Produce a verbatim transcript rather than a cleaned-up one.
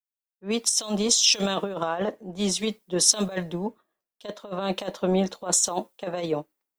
huit cent dix chemin Rural dix-huit de Saint-Baldou, quatre-vingt-quatre mille trois cents Cavaillon